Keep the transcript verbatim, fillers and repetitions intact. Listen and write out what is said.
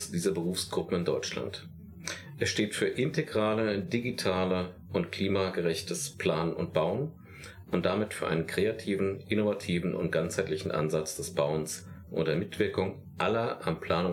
dieser Berufsgruppen in Deutschland. Er steht für integrale, digitale und klimagerechtes Planen und Bauen und damit für einen kreativen, innovativen und ganzheitlichen Ansatz des Bauens unter Mitwirkung aller am Planung